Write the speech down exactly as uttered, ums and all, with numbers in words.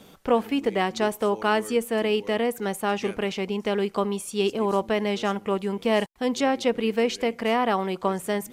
Profit de această ocazie să reiterez mesajul președintelui Comisiei Europene Jean-Claude Juncker în ceea ce privește crearea unui consens